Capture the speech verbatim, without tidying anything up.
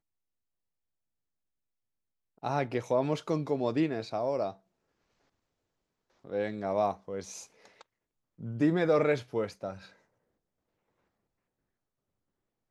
Ah, que jugamos con comodines ahora. Venga, va, pues dime dos respuestas.